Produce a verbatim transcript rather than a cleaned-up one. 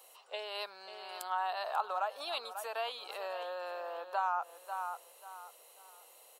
E, eh, allora, io inizierei eh, da, da, da